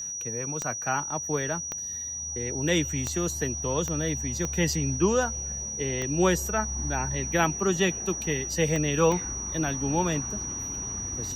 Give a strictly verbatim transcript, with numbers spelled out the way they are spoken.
que vemos acá afuera, eh, un edificio ostentoso, un edificio que sin duda eh, muestra la, el gran proyecto que se generó en algún momento. Pues